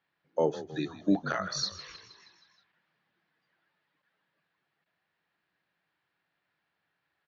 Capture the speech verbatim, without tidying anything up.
of the hookahs.